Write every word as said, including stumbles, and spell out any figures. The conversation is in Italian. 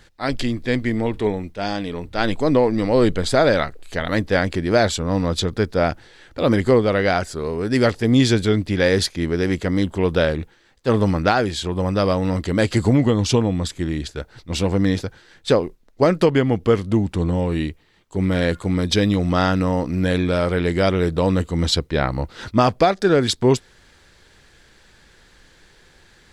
anche in tempi molto lontani, lontani, quando il mio modo di pensare era chiaramente anche diverso, no? Una certa età, però mi ricordo da ragazzo, vedevi Artemisia Gentileschi, vedevi Camille Claudel, te lo domandavi, se lo domandava uno anche me, che comunque non sono un maschilista, non sono femminista, cioè, quanto abbiamo perduto noi come, come genio umano nel relegare le donne come sappiamo. Ma a parte la risposta